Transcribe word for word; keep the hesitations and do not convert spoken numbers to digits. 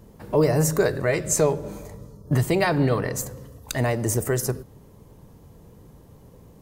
Oh yeah, that's good, right? So the thing I've noticed, and I, this is the first